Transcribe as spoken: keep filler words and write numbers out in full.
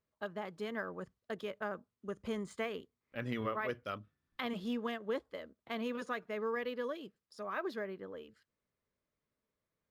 of that dinner with uh, with Penn State. And he went right? with them. And he went with them. And he was like, they were ready to leave. So I was ready to leave.